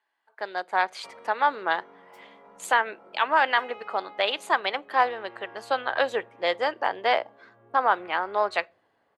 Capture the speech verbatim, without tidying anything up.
Hakkında tartıştık, tamam mı? Sen ama önemli bir konu değil. Sen benim kalbimi kırdın. Sonra özür diledin. Ben de tamam ya ne olacak